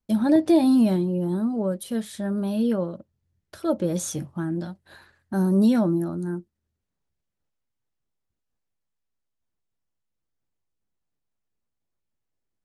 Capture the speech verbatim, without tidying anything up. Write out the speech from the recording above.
喜欢的电影演员，我确实没有特别喜欢的。嗯，你有没有呢？